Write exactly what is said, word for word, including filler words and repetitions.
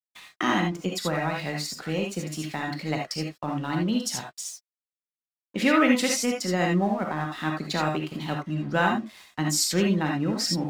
And it's where I host the Creativity Found Collective online meetups. If you're interested to learn more about how Kajabi can help you run and streamline your small